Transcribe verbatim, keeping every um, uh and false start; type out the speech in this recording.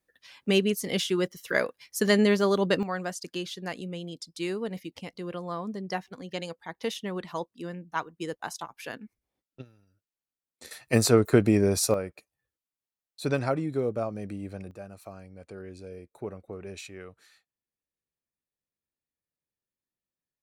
Maybe it's an issue with the throat. So then there's a little bit more investigation that you may need to do. And if you can't do it alone, then definitely getting a practitioner would help you. And that would be the best option. And so it could be this like, so then how do you go about maybe even identifying that there is a quote unquote issue?